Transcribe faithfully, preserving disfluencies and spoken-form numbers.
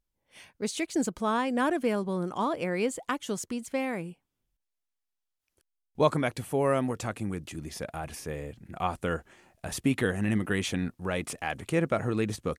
Restrictions apply, not available in all areas. Actual speeds vary. Welcome back to Forum. We're talking with Julissa Arce, an author, a speaker, and an immigration rights advocate about her latest book,